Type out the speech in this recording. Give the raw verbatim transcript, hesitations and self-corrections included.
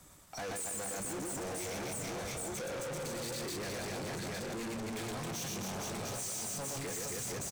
Als seine Buchforschung veröffentlichte er den kulinarischen Nachlass von Gästen.